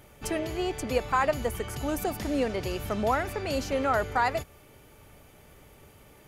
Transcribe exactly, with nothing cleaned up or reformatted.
Opportunity to be a part of this exclusive community. For more information or a private